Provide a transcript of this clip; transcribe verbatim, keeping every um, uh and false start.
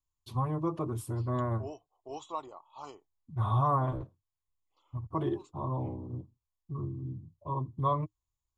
一番良かったですよね。お、オーストラリア。はい。はい。やっぱり、オース、あうん。の、うん、あの、南